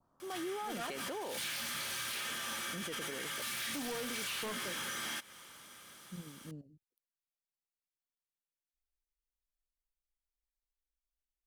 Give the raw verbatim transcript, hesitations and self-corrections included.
まあ言わないけど見せてくれる人。The world is perfect. うんうん。